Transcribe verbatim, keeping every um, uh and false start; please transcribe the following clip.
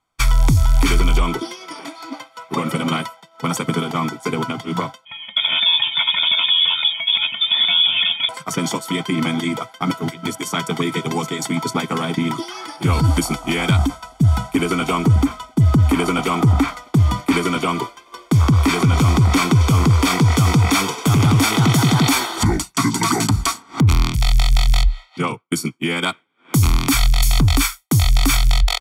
Killers in the jungle, run for them life. When I step into the jungle, say they would never do back. I send shots for your team and leader. I make a witness decide to vacate. The war's getting sweet just like a Ribena. Yo, listen, you hear that? Killers in the jungle, killers in the jungle, killers in the jungle, killers in the jungle, jungle, jungle, jungle, jungle, jungle, jungle, jungle, jungle. Yo, killers in the jungle. Yo, listen, you hear that?